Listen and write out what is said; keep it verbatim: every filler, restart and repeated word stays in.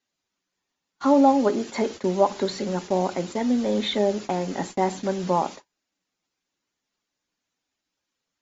How long will it take to walk to Singapore Examinations and Assessment Board?